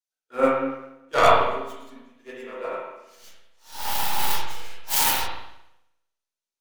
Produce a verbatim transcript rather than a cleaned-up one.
Ähm, ja, und so sind die Training da.